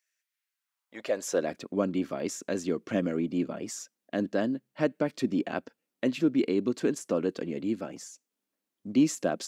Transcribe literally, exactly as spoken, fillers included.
You can select one device as your primary device and then head back to the app and you'll be able to install it on your device. These steps